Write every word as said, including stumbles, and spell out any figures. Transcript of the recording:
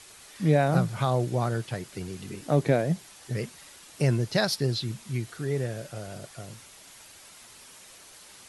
yeah. of how watertight they need to be. Okay. Right. And the test is you, you create a, a, a